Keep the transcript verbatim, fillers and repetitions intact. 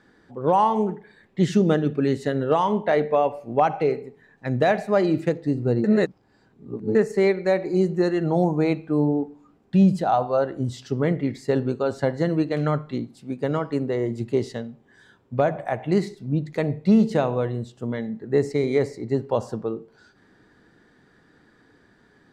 wrong tissue manipulation, wrong type of wattage, and that's why effect is very good. They said that is there no way to teach our instrument itself, because surgeon we cannot teach, we cannot in the education, but at least we can teach our instrument. They say yes, it is possible.